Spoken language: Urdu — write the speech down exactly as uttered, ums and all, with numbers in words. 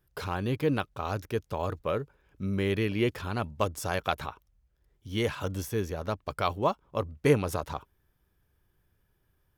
کھانے کے نقاد کے طور پر، میرے لیے کھانا بد ذائقہ تھا۔ یہ حد سے زیادہ پکا ہوا اور بے مزہ تھا۔